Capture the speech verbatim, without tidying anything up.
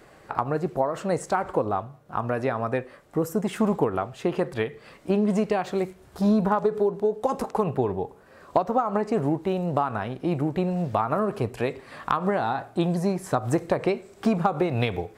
আমরা যে পড়াশোনা স্টার্ট করলাম, আমরা যে আমাদের প্রস্তুতি শুরু করলাম, সেই ক্ষেত্রে ইংরেজিটা আসলে কিভাবে পড়বো, কতক্ষণ পড়বো, অথবা আমরা যে রুটিন বানাই, এই রুটিন বানানোর ক্ষেত্রে আমরা ইংরেজি সাবজেক্টটাকে কিভাবে নেব,